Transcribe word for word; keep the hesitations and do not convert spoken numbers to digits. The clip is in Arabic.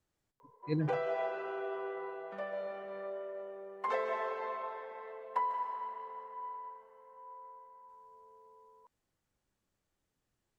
كده.